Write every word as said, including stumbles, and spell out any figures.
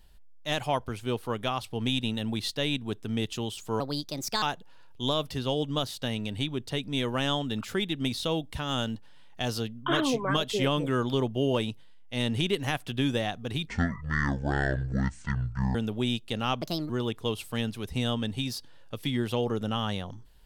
at Harpersville for a gospel meeting, and we stayed with the Mitchells for a week. And Scott loved his old Mustang, and he would take me around and treated me so kind as a much oh, much goodness. younger little boy. And he didn't have to do that, but he took me around with him during the week, and I became really close friends with him, and he's a few years older than I am.